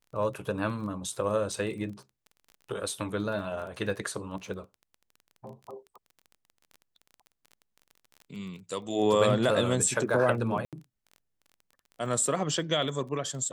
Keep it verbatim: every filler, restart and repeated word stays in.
اه توتنهام مستواه سيء جدا. استون فيلا اكيد هتكسب الماتش ده. امم طب طب و انت لا المان سيتي بتشجع حد طبعا. معين؟ انا الصراحه بشجع ليفربول عشان